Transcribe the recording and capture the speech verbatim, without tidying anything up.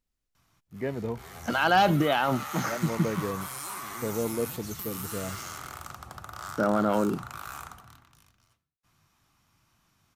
جامد اهو. انا على قد يا عم. يا عم والله جامد. طب يلا ادخل بالسؤال بتاعك. طب انا اقول